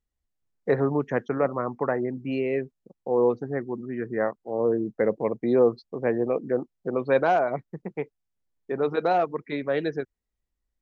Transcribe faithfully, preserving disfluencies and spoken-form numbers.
Esos muchachos lo armaban por ahí en diez o doce segundos y yo decía, uy, pero por Dios, o sea, yo no, yo, yo no sé nada, yo no sé nada porque imagínense,